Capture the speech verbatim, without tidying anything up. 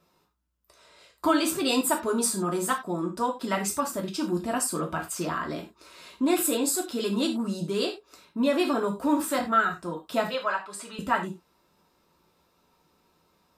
Con l'esperienza poi mi sono resa conto che la risposta ricevuta era solo parziale, nel senso che le mie guide mi avevano confermato che avevo la possibilità di